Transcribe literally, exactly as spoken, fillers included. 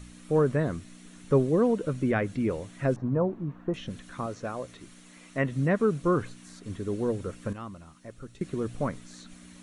For them, the world of the ideal has no efficient causality, and never bursts into the world of phenomena at particular points,